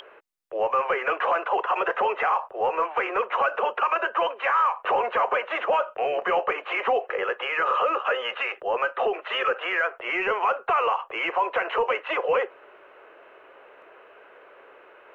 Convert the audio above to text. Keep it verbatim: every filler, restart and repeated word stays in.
我们未能穿透他们的装甲，我们未能穿透他们的装甲，装甲被击穿，目标被击中，给了敌人狠狠一击，我们痛击了敌人，敌人完蛋了，敌方战车被击毁。